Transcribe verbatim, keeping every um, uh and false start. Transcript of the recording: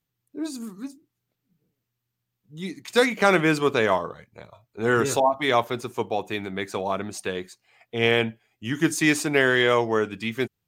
There's, you, Kentucky kind of is what they are right now. They're yeah. a sloppy offensive football team that makes a lot of mistakes. And you could see a scenario where the defense